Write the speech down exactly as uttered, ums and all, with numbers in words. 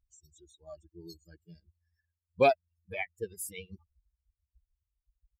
since it's logical as I can. But back to the same